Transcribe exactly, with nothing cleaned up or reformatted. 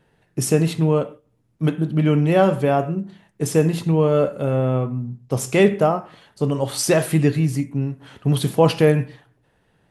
ist ja nicht nur mit, mit Millionär werden, ist ja nicht nur ähm, das Geld da, sondern auch sehr viele Risiken. Du musst dir vorstellen,